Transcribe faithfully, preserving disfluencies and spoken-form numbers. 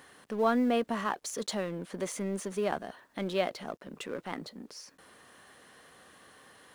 The one may perhaps atone for the sins of the other, and yet help him to repentance.